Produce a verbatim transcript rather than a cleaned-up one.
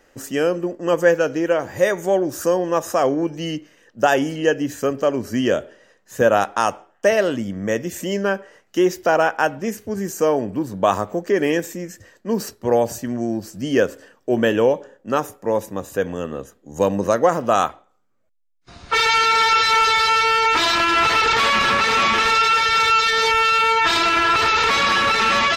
anunciando uma verdadeira revolução na saúde da ilha de Santa Luzia. Será a telemedicina que estará à disposição dos barracoqueirenses nos próximos dias, ou melhor, nas próximas semanas. Vamos aguardar.